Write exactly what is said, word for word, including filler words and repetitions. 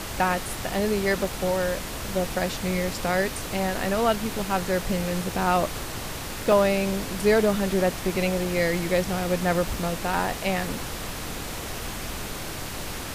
that's the end of the year before the fresh new year starts, and I know a lot of people have their opinions about going zero to one hundred at the beginning of the year. You guys know I would never promote that, and